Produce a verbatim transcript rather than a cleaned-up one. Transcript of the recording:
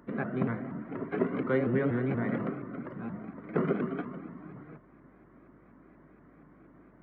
Đặt như này, cây nguyên nó như này.